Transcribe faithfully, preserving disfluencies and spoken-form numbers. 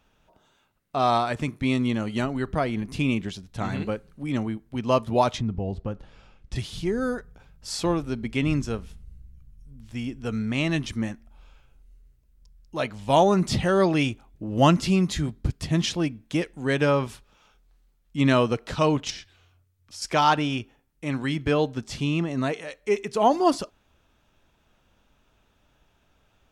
Uh, I think being, you know, young, we were probably, you know, teenagers at the time, mm-hmm. but we, you know, we, we loved watching the Bulls, but to hear sort of the beginnings of the, the management, like voluntarily wanting to potentially get rid of, you know, the coach, Scottie, and rebuild the team. And like, it, it's almost